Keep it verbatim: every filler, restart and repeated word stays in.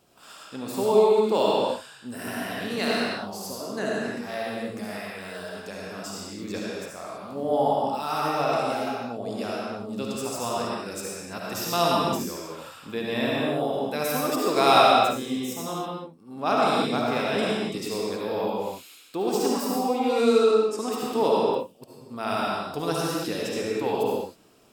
でもそう言うと、なんや、もうそんなんで帰るんかいなみたいな話言うじゃないですか。もうあれは嫌、もう嫌、もう二度と誘わないでくださいってなってしまうんですよ。でね、もうだからその人が別にその悪いわけじゃないんでしょうけど、どうしてもそういうその人とまあ友達付き合いしてると